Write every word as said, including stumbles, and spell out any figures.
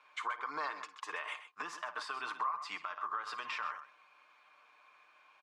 Recommend today. This episode is brought to you by Progressive Insurance.